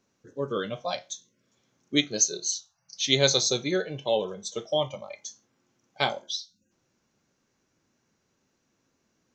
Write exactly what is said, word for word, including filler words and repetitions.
or during a fight. Weaknesses. She has a severe intolerance to Quantumite. Powers.